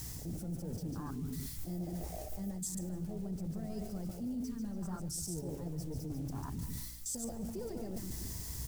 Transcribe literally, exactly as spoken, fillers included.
and from thirteen on. And and I spent my whole winter break, like anytime I was out of school, I was with my dad. So I feel like I was